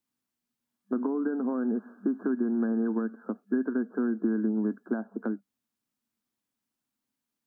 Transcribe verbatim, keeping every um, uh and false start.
The Golden Horn is featured in many works of literature dealing with classical